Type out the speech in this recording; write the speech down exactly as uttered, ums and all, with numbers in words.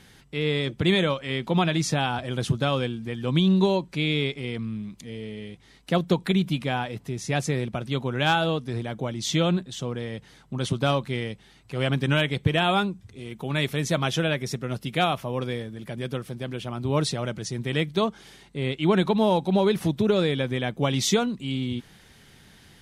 Eh, primero, eh, ¿cómo analiza el resultado del, del domingo? ¿Qué, eh, eh, qué autocrítica este, se hace desde el Partido Colorado, desde la coalición, sobre un resultado que, que obviamente no era el que esperaban, eh, con una diferencia mayor a la que se pronosticaba a favor de, del candidato del Frente Amplio, Yamandu Orsi, ahora presidente electo? Eh, y bueno, ¿cómo, cómo ve el futuro de la, de la coalición? Y